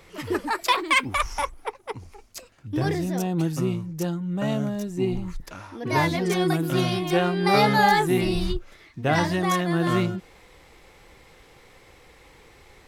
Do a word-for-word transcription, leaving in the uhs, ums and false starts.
Dame mrzí, dame mrzí, dame mrzí, dame mrzí, dame mrzí.